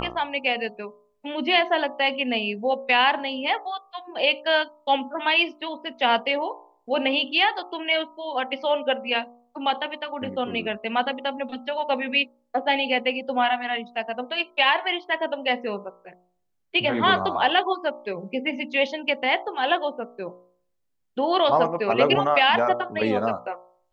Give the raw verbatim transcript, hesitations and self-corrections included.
के सामने कह देते हो। तो मुझे ऐसा लगता है कि नहीं, वो प्यार नहीं है, वो तुम एक कॉम्प्रोमाइज जो उससे चाहते हो वो नहीं किया, तो तुमने उसको डिसोन कर दिया। तुम माता पिता को डिसोन नहीं बिल्कुल। करते, माता पिता अपने बच्चों को कभी भी ऐसा नहीं कहते कि तुम्हारा मेरा रिश्ता खत्म। तो एक प्यार में रिश्ता खत्म कैसे हो सकता है? ठीक है, हाँ बिल्कुल तुम हाँ। अलग हो सकते हो, किसी सिचुएशन के तहत तुम अलग हो सकते हो, दूर हो हाँ सकते मतलब हो, अलग लेकिन वो होना प्यार यार खत्म वही नहीं है हो ना, सकता।